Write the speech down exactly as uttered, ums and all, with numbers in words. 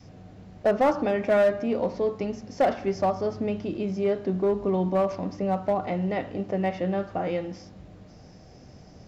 A vast majority also thinks such resources make it easier to go global from Singapore and nab international clients.